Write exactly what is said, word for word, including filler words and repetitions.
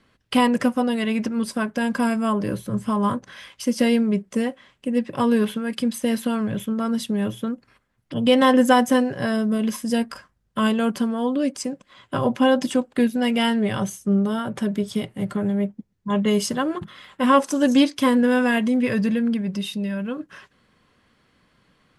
Kendi kafana göre gidip mutfaktan kahve alıyorsun falan. İşte çayın bitti. Gidip alıyorsun ve kimseye sormuyorsun, danışmıyorsun. Genelde zaten e, böyle sıcak aile ortamı olduğu için ya o para da çok gözüne gelmiyor aslında. Tabii ki ekonomik durumlar değişir ama e, haftada bir kendime verdiğim bir ödülüm gibi düşünüyorum.